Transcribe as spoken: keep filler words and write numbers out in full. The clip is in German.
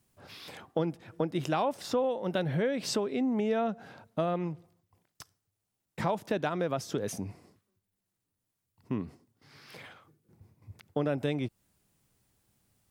Und, und ich laufe so und dann höre ich so in mir, ähm, kauft der Dame was zu essen. Hm. Und dann denke ich,